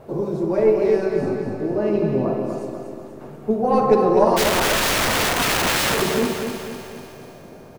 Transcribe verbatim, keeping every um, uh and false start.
whose way is blameless, who walk in the law